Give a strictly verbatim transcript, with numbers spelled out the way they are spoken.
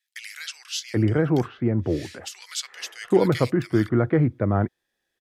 Eli resurssien puute. Suomessa pystyi kyllä kehittämään